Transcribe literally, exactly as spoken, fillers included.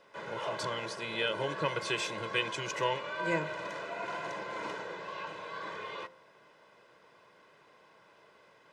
Oftentimes the uh, home competition have been too strong. Yeah.